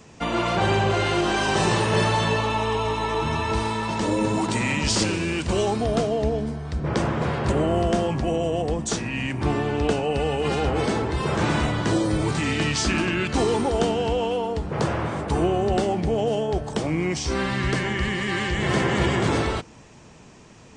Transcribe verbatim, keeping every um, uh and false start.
无敌是多么多么寂寞，无敌是多么多么空虚。